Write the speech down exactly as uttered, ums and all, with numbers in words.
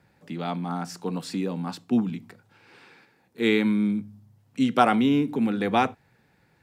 más conocida o más pública. Eh, y para mí, como el debate